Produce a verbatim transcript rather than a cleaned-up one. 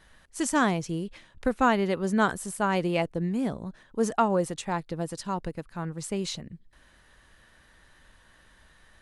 Society, provided it was not society at the mill, was always attractive as a topic of conversation.